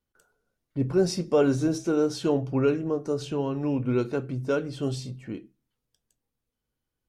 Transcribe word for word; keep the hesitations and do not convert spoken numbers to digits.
Les principales installations pour l'alimentation en eau de la capitale y sont situées.